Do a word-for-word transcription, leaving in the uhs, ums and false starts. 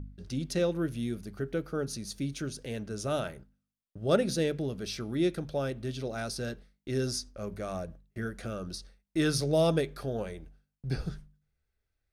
a detailed review of the cryptocurrency's features and design. One example of a Sharia-compliant digital asset is, oh God, here it comes, Islamic coin.